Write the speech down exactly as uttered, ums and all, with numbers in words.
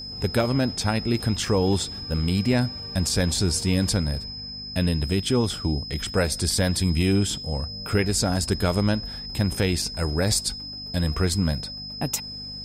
The government tightly controls the media and censors the internet, and individuals who express dissenting views or criticize the government can face arrest and imprisonment. At